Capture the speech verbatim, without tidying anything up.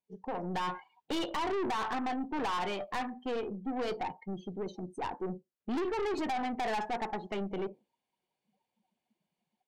seconda e arriva a manipolare anche due tecnici, due scienziati. Li convince ad aumentare la sua capacità intellettuale